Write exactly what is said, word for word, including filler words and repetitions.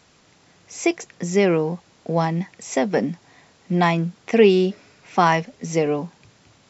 six zero one seven nine three five zero.